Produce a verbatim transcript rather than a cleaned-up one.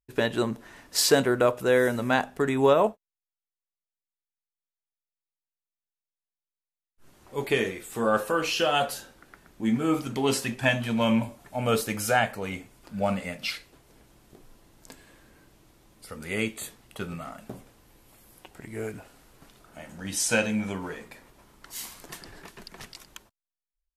pendulum centered up there in the mat pretty well. Okay, for our first shot, we move the ballistic pendulum almost exactly one inch. From the eight to the nine. It's pretty good. I am resetting the rig.